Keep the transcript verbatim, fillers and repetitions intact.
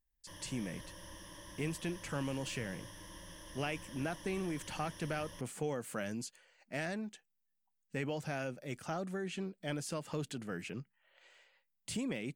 Teammate. Instant terminal sharing. Like nothing we've talked about before, friends. And they both have a cloud version and a self-hosted version. Teammate